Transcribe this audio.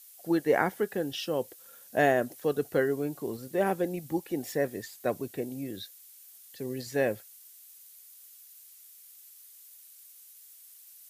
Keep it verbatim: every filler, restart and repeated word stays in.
with the African shop um, for the periwinkles? Do they have any booking service that we can use to reserve?